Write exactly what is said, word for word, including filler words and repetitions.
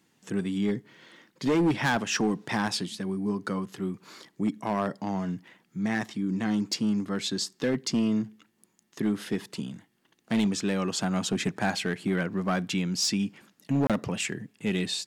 through the year. Today we have a short passage that we will go through. We are on Matthew nineteen, verses thirteen through fifteen. My name is Leo Lozano, Associate Pastor here at Revive G M C, and what a pleasure it is